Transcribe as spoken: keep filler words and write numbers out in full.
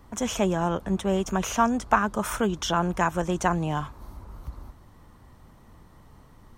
Y lleol yn dweud mai llond bag o ffrwydron gafodd ei danio.